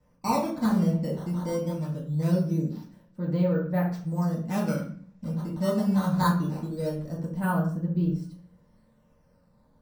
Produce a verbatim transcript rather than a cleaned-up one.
All the comments that she said them was of no use, for they were vexed more than ever, and she told them how happy she lived at the palace of the beast.